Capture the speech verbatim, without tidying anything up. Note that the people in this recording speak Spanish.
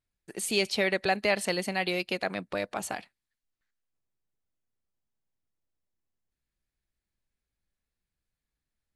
Sí es chévere plantearse el escenario de qué también puede pasar.